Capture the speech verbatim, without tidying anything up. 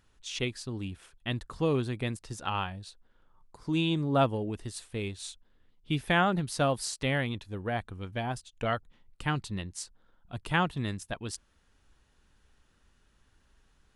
shakes a leaf, and close against his eyes, clean level with his face. He found himself staring into the wreck of a vast dark countenance, a countenance that was